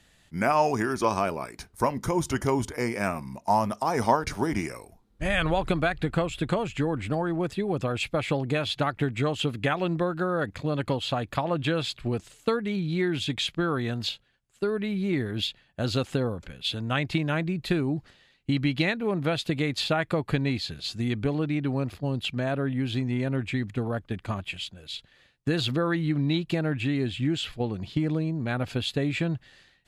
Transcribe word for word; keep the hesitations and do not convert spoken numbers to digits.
Now here's a highlight from Coast to Coast A M on iHeartRadio. And welcome back to Coast to Coast. George Noory with you with our special guest, Doctor Joseph Gallenberger, a clinical psychologist with thirty years experience, thirty years as a therapist. In nineteen ninety-two, he began to investigate psychokinesis, the ability to influence matter using the energy of directed consciousness. This very unique energy is useful in healing, manifestation,